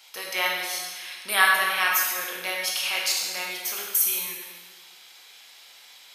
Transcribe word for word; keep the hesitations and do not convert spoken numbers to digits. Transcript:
der, der mich näher an sein Herz führt und der mich catcht und der mich zurückziehen